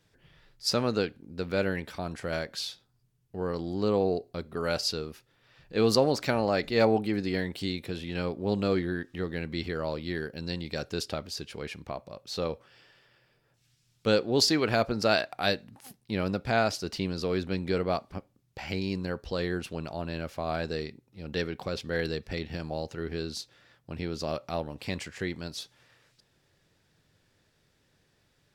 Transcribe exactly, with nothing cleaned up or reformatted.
some of the, the veteran contracts were a little aggressive. It was almost kind of like, yeah, we'll give you the guarantee because, you know, we'll know you're you're going to be here all year. And then you got this type of situation pop up. So, but we'll see what happens. I, I, you know, in the past, the team has always been good about p- paying their players when on N F I. They, you know, David Questenberry, they paid him all through his, when he was out on cancer treatments.